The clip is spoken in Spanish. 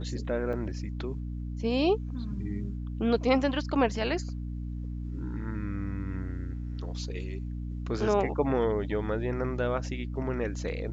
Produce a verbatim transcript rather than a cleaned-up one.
Sí está grandecito. ¿Sí? Sí. ¿No tienen centros comerciales? Mm, no sé. Pues es No. que como yo más bien andaba así como en el centro.